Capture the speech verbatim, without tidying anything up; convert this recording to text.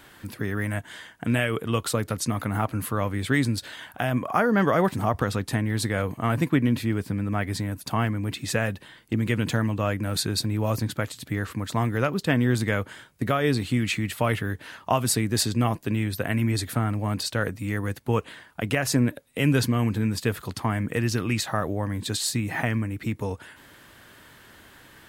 Three Arena, and now it looks like that's not going to happen for obvious reasons. Um, I remember I worked in Hot Press like ten years ago, and I think we had an interview with him in the magazine at the time in which he said he'd been given a terminal diagnosis and he wasn't expected to be here for much longer. That was ten years ago. The guy is a huge, huge fighter. Obviously, this is not the news that any music fan wanted to start the year with, but I guess in, in this moment and in this difficult time, it is at least heartwarming just to see how many people